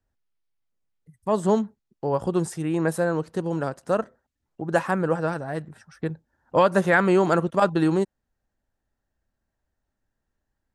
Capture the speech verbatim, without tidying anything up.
احفظهم واخدهم سيرين مثلا واكتبهم لو هتضطر، وابدا احمل واحده واحده عادي مفيش مشكله. اقعد لك يا عم يوم، انا كنت بقعد باليومين.